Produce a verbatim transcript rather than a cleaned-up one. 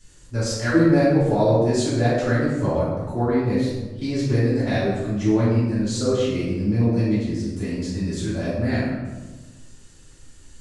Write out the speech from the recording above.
Thus, every man will follow this or that train of thought according as he has been in the habit of conjoining and associating the mental images of things in this or that manner.